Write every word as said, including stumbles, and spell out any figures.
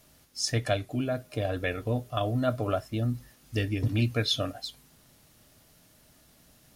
Se calcula que albergó a una población de diez mil personas.